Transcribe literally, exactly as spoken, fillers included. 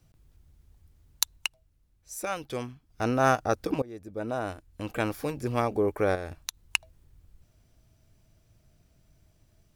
Santom ana atomo yedibana nkranfo ndi ho agorokra.